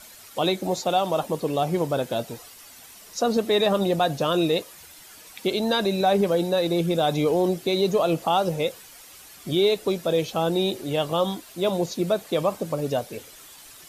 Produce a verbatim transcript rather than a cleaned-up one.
वालेकुमुस्सलाम वरहमतुल्लाहि वबरकातुह। सबसे पहले हम ये बात जान लें कि इन्ना लिल्लाहि व इन्ना इलैहि राजिऊन के ये जो अल्फाज है ये कोई परेशानी या गम या मुसीबत के वक्त पढ़े जाते हैं।